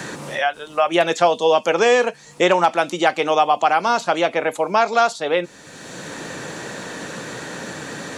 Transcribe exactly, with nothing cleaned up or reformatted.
lo habían echado todo a perder, era una plantilla que no daba para más, había que reformarla, se ven...